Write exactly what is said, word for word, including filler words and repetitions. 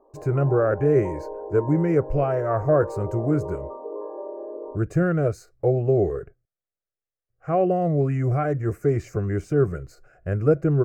to number our days, that we may apply our hearts unto wisdom. Return us, O Lord. How long will you hide your face from your servants, and let them